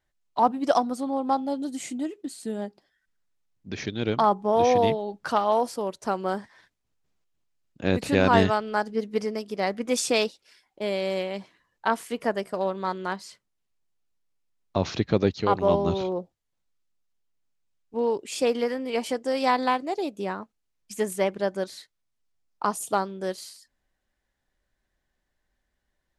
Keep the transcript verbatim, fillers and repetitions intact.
Abi bir de Amazon ormanlarını düşünür müsün? Düşünürüm. Düşüneyim. Abo, kaos ortamı. Evet Bütün yani hayvanlar birbirine girer. Bir de şey, eee, Afrika'daki ormanlar. Afrika'daki ormanlar. Abo, bu şeylerin yaşadığı yerler nereydi ya? İşte zebradır, aslandır.